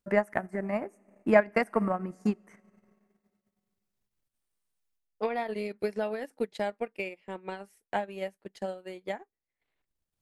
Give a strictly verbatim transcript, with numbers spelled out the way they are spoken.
propias canciones y ahorita es como mi hit. Órale, pues la voy a escuchar porque jamás había escuchado de ella.